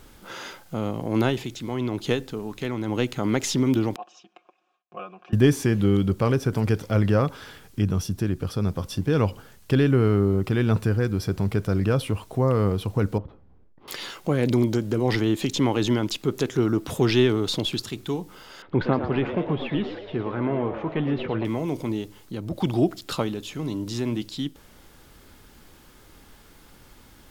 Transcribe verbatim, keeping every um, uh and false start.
Euh, on a effectivement une enquête auquel on aimerait qu'un maximum de gens participent. Voilà, donc... L'idée, c'est de, de parler de cette enquête ALGA et d'inciter les personnes à participer. Alors, quel est, le, quel est l'intérêt de cette enquête ALGA ? Sur quoi, euh, sur quoi elle porte ? Ouais, donc d'abord, je vais effectivement résumer un petit peu peut-être le, le projet euh, sensu stricto. Donc c'est un projet franco-suisse qui est vraiment euh, focalisé sur le Léman. Donc on est, il y a beaucoup de groupes qui travaillent là-dessus. On est une dizaine d'équipes.